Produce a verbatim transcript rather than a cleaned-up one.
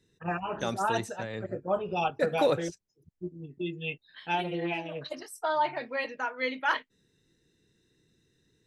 I'm like a bodyguard for about three Excuse me. Out of the way. I just felt like I worded that really bad.